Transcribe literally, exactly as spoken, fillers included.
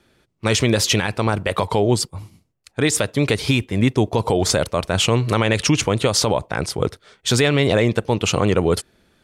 Na és mindezt csinálta már bekakaózva. Részt vettünk egy hétindító kakaószertartáson, amelynek csúcspontja a szabadtánc volt, és az élmény eleinte pontosan annyira volt